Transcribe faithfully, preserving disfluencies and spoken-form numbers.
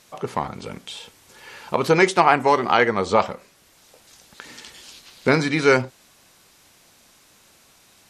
abgefallen sind. Aber zunächst noch ein Wort in eigener Sache. Wenn Sie diese